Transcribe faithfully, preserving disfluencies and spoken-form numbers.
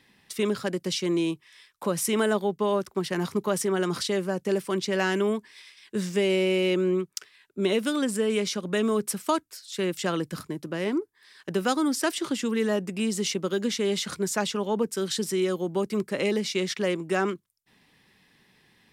עוטפים אחד את השני, כועסים על הרובוט, כמו שאנחנו כועסים על המחשב והטלפון שלנו, ומעבר לזה יש הרבה מאוד שפות שאפשר לתכנת בהן. הדבר הנוסף שחשוב לי להדגיש זה שברגע שיש הכנסה של רובוט, צריך שזה יהיה רובוטים כאלה שיש להם גם